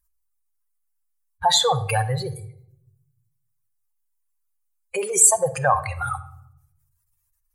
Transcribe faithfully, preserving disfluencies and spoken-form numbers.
Persongalleri. Elisabeth Lagerman.